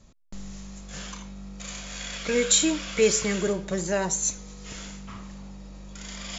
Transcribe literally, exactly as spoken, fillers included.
включи песню группы заз